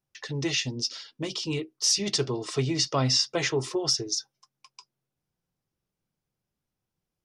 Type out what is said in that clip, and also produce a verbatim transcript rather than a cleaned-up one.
conditions, making it suitable for use by special forces.